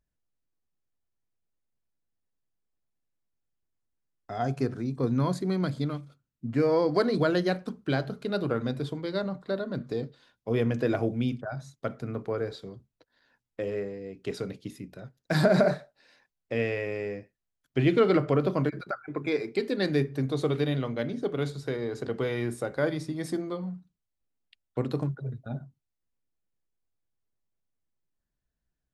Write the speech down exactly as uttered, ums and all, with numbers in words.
Ay, qué rico. No, sí me imagino. Yo, bueno, igual hay hartos platos que naturalmente son veganos, claramente. Obviamente las humitas, partiendo por eso, eh, que son exquisitas. Eh, pero yo creo que los porotos con rienda también, porque ¿qué tienen de distinto? Solo tienen longaniza, pero eso se, se le puede sacar y sigue siendo porotos con rienda.